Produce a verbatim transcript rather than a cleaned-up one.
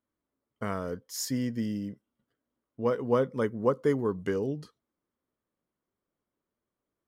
uh, see the what what like what they were billed